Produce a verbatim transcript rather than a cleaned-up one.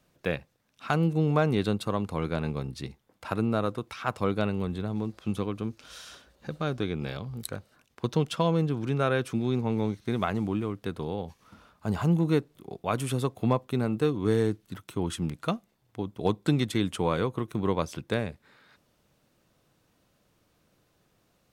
때 한국만 예전처럼 덜 가는 건지 다른 나라도 다 덜 가는 건지는 한번 분석을 좀 해봐야 되겠네요. 그러니까 보통 처음에 이제 우리나라에 중국인 관광객들이 많이 몰려올 때도 아니 한국에 와주셔서 고맙긴 한데 왜 이렇게 오십니까? 뭐 어떤 게 제일 좋아요? 그렇게 물어봤을 때